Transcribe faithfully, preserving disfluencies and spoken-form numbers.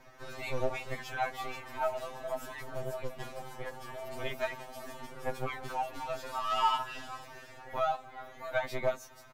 Being the way that should actually have a little more flavor. What do you think? That's weird. Well, we've actually got